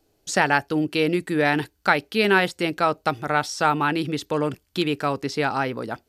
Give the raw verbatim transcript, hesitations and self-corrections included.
Sälä tunkee nykyään kaikkien aistien kautta rassaamaan ihmispolon kivikautisia aivoja.